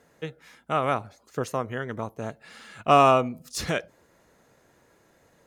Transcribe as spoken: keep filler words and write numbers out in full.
Oh, wow. First time hearing about that. Um, t-